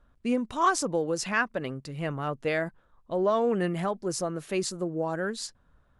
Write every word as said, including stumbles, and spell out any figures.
The impossible was happening to him out there, alone and helpless on the face of the waters.